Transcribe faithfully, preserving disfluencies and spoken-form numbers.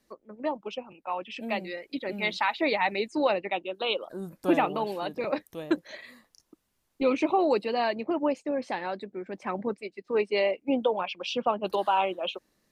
能量不是很高，就是感觉一整天啥事儿也还没做呢，就感觉累了，嗯，不想动了，就对。有时候我觉得你会不会就是想要，就比如说强迫自己去做一些运动啊，什么释放一下多巴胺，人家说。